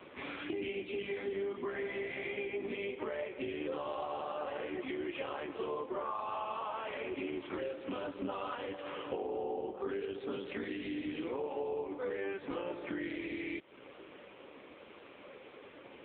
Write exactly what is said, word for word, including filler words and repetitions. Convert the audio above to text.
Each year you bring me great delight, you shine so bright each Christmas night. Oh, Christmas tree, oh, Christmas tree.